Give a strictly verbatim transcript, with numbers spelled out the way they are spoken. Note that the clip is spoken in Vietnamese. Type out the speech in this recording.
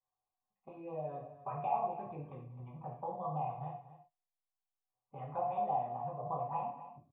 cái ờ, quảng cáo của cái chương trình những thành phố mơ màng á, thì anh có thấy là là nó vẫn mười tháng.